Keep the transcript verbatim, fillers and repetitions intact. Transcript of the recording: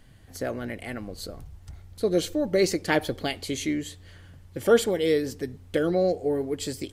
cell and an animal cell. So there's four basic types of plant tissues. The first one is the dermal, or which is the